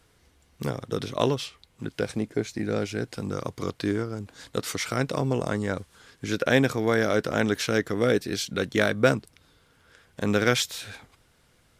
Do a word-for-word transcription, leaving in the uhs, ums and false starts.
Nou, dat is alles. De technicus die daar zit en de apparatuur. En dat verschijnt allemaal aan jou. Dus het enige wat je uiteindelijk zeker weet is dat jij bent. En de rest